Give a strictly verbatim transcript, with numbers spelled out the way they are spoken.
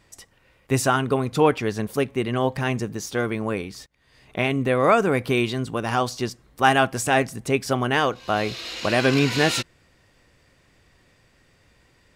This ongoing torture is inflicted in all kinds of disturbing ways. And there are other occasions where the house just flat out decides to take someone out by whatever means necessary.